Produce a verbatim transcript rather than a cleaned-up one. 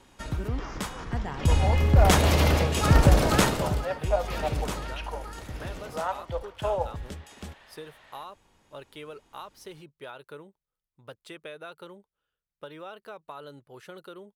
सिर्फ आप और केवल आप से ही प्यार करूं, बच्चे पैदा करूं, परिवार का पालन पोषण करूं